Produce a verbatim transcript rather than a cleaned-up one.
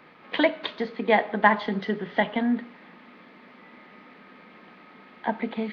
click just to get the batch into the second application.